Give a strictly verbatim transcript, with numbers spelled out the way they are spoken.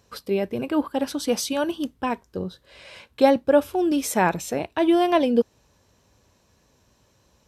industria tiene que buscar asociaciones y pactos que al profundizarse ayuden a la industria